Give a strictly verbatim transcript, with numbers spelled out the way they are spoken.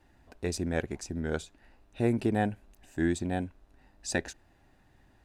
Esimerkiksi myös henkinen, fyysinen, seksuaalinen